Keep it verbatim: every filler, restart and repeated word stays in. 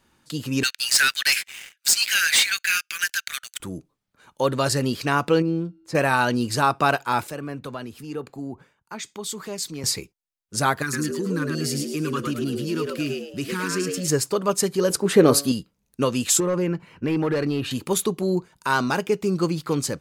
V výrobních závodech vzniká široká paleta produktů. Od vařených náplní, cereálních zápar a fermentovaných výrobků až po suché směsi. Zákazníkům nabízí inovativní výrobky vycházející ze sto dvacet let zkušeností, nových surovin, nejmodernějších postupů a marketingových konceptů.